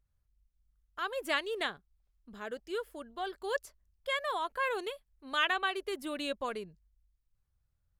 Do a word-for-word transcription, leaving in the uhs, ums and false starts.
আমি জানি না ভারতীয় ফুটবল কোচ কেন অকারণে মারামারিতে জড়িয়ে পড়েন।